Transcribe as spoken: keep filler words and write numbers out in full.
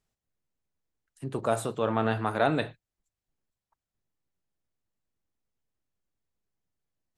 En tu caso, tu hermana es más grande.